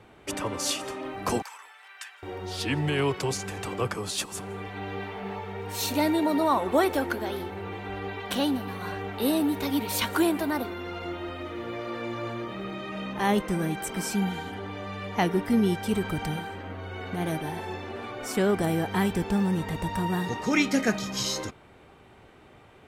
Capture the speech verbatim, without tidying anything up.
魂と心を持って神明を賭して戦う所存。知らぬ者は覚えておくがいい。ケイの名は永遠にたぎる灼炎となる。愛とは慈しみ育み生きることならば、生涯を愛と共に戦わん。誇り高き騎士と